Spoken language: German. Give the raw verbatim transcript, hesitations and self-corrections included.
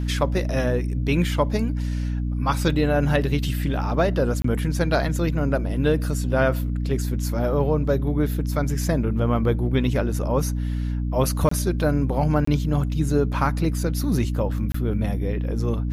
Shopping, äh, Bing Shopping machst du dir dann halt richtig viel Arbeit, da das Merchant Center einzurichten und am Ende kriegst du da Klicks für zwei Euro und bei Google für zwanzig Cent. Und wenn man bei Google nicht alles aus, auskostet, dann braucht man nicht noch diese paar Klicks dazu sich kaufen für mehr Geld. Also